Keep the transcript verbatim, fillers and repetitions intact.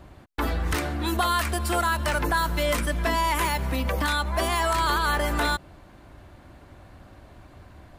बात छोरा करता फेस पे है, पिठा पे वारना।